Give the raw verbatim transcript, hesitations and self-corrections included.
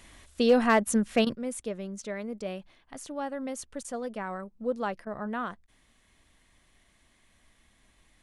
Theo had some faint misgivings during the day as to whether Miss Priscilla Gower would like her or not.